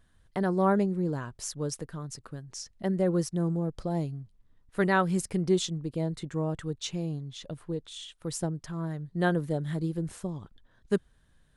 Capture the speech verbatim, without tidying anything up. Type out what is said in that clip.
An alarming relapse was the consequence, and there was no more playing, for now his condition began to draw to a change of which, for some time, none of them had even thought. The